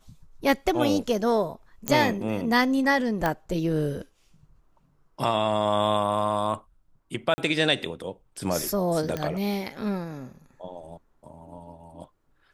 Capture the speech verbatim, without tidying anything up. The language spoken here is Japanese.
やってもいいけど、うん、じゃあ、うんうん、何になるんだっていう。あー、一般的じゃないってこと？つまり。そうだね。だから。うん。ああ。